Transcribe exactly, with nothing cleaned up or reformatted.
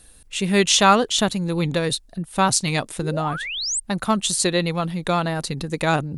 She heard Charlotte shutting the windows and fastening up for the night, unconscious that anyone had gone out into the garden.